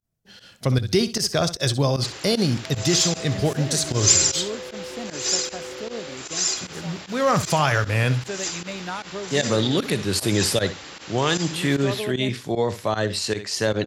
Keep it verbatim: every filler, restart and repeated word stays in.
from the date discussed as well as any additional important disclosures. We're on fire, man. So that you may not grow. Yeah, but look at this thing. It's like one, two, three, four, five, six, seven,